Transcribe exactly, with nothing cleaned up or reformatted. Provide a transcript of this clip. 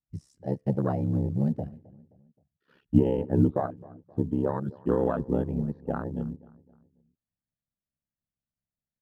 It's at, at the way you move, weren't they? Yeah, and look, I, to be honest, you're always learning in this game, and